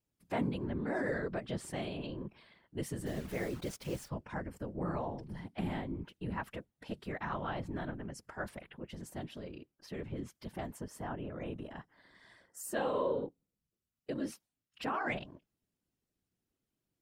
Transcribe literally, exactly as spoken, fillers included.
defending the murder, but just saying this is a very distasteful part of the world and you have to pick your allies. None of them is perfect, which is essentially sort of his defense of Saudi Arabia. So it was jarring.